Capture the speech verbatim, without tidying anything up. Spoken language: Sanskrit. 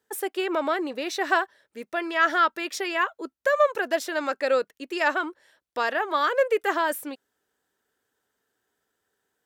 गतमासके मम निवेशः विपण्याः अपेक्षया उत्तमं प्रदर्शनम् अकरोत् इति अहं परमानन्दितः अस्मि।